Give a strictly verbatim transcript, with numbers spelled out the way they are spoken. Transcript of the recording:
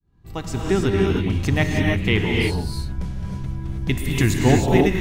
Flexibility when connecting with cables. It features gold-plated